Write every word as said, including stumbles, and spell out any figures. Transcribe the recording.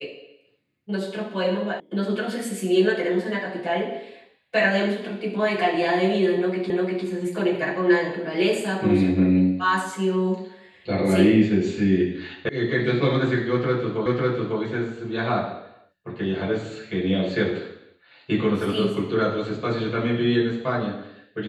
nosotros podemos, nosotros este, si bien lo tenemos en la capital, perdemos otro tipo de calidad de vida, ¿no? Que, ¿no? que quizás es conectar con la naturaleza, con su propio espacio. Las raíces, sí. sí. Eh, que entonces podemos decir que otro de, tus, otro de tus hobbies es viajar, porque viajar es genial, ¿cierto? Y conocer sí. otras culturas, otros espacios. Yo también viví en España.